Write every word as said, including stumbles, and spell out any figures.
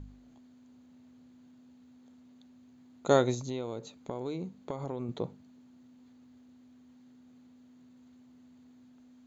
как сделать полы по грунту